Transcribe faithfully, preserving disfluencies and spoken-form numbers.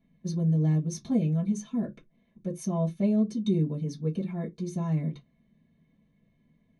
was when the lad was playing on his harp, but Saul failed to do what his wicked heart desired.